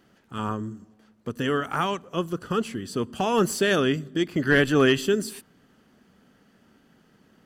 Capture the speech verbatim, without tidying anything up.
Um, but they were out of the country. So Paul and Sally, big congratulations.